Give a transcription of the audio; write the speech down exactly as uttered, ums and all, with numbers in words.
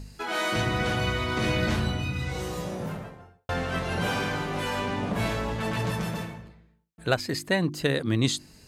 L'assistente ministro